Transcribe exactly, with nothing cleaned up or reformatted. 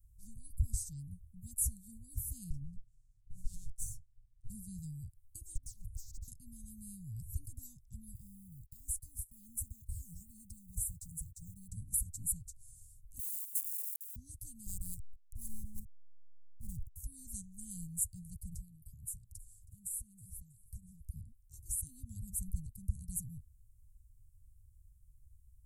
your question, what's your thing that you've either emailed me or thought about emailing me or think about on your own or ask your friends about, hey, how do you deal with such and such? How do you deal with such and such? And looking at it from, you know, through the lens of the container concept and seeing if that can help you. Obviously, you might have something that completely doesn't work